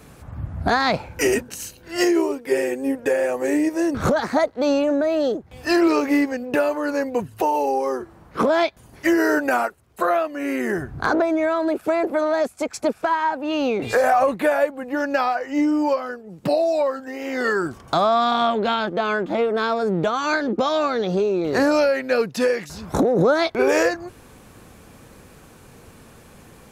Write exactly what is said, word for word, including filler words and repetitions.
Hey! It's you again, you damn heathen! What do you mean? You look even dumber than before! What? You're not from here! I've been your only friend for the last sixty-five years! Yeah, okay, but you're not, you aren't born here! Oh, gosh darn tootin', I was darn born here! You ain't no Texan! What? Let me